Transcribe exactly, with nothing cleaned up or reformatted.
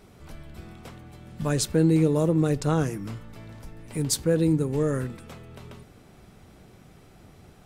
by spending a lot of my time in spreading the word